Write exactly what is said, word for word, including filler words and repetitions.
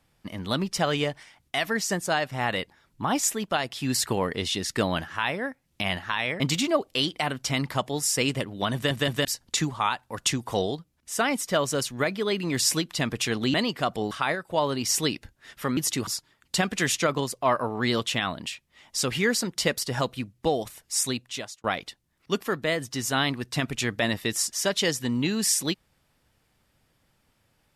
And let me tell you, ever since I've had it, my Sleep I Q score is just going higher and higher. And did you know eight out of ten couples say that one of them is too hot or too cold? Science tells us regulating your sleep temperature leads many couples higher quality sleep. From needs to temperature struggles are a real challenge. So here are some tips to help you both sleep just right. Look for beds designed with temperature benefits, such as the new Sleep